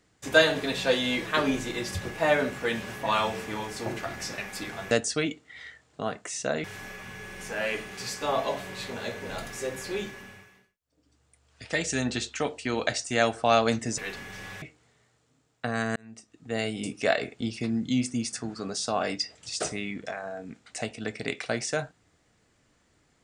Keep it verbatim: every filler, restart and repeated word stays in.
Today I'm going to show you how easy it is to prepare and print a file for your Zortrax M two hundred. Z-Suite, like so. So to start off, we're just going to open up Z-Suite. Okay, so then just drop your S T L file into Z, and there you go. You can use these tools on the side just to um, take a look at it closer.